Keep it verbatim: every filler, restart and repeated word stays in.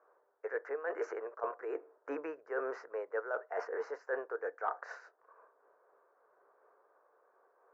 If the treatment is incomplete, T B germs may develop as resistant to the drugs.